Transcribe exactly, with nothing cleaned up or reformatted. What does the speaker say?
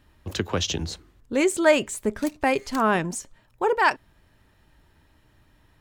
To questions. Liz leaks the Clickbait Times. What about